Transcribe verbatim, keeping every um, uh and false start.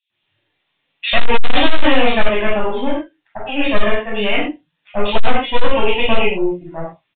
La Catalunya ha publicat aquest any el Pla d'Acció de Política Lingüística.